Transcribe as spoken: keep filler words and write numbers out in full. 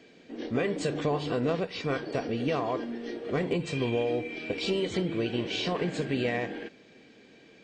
Went across another track that the yard went into the wall, the key's ingredient shot into the air,